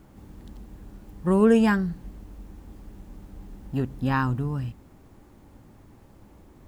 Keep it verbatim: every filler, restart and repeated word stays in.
รู้หรือยังหยุดยาวด้วย